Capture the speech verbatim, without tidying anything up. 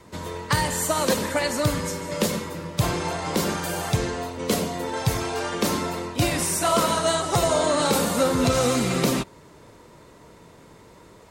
I saw the present. You saw the whole of the moon.